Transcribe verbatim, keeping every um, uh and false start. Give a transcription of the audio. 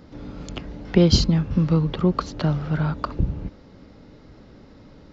песня был друг стал враг